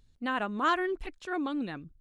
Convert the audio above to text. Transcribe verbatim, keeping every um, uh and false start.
not a modern picture among them.